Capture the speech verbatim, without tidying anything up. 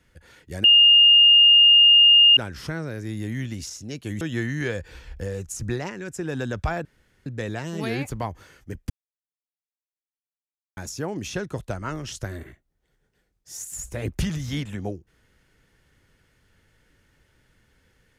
Il y en a dans le champ, il y a eu les cyniques, il y a eu, il y a eu euh, euh, Petit Blanc, là, le, le, le père de Bellan. Oui. Il y a eu, bon, mais Michel Courtemanche, c'est un, c'est un pilier de l'humour.